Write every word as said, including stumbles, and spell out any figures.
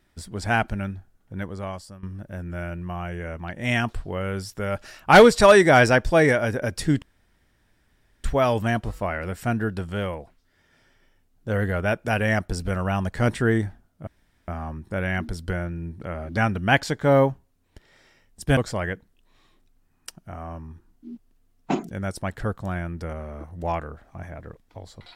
was, was happening, and it was awesome. And then my uh, my amp was the. I always tell you guys I play a, a two twelve amplifier, the Fender DeVille. There we go. That that amp has been around the country. Um, that amp has been uh, down to Mexico. It's been looks like it. Um, and that's my Kirkland uh, water I had also.